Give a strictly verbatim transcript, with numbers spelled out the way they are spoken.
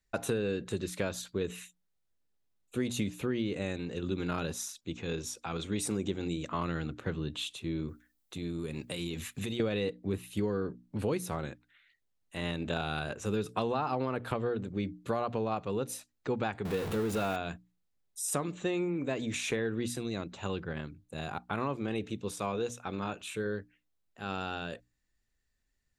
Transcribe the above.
to to discuss with three two three and Illuminatus, because I was recently given the honor and the privilege to do an, a video edit with your voice on it. And uh, so there's a lot I want to cover that we brought up a lot, but let's go back a bit. There was a something that you shared recently on Telegram that I don't know if many people saw this. I'm not sure. Uh,